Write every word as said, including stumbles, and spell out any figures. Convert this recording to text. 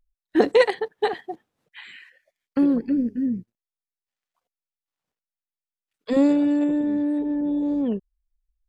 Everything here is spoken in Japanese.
うんうんうん。うーん。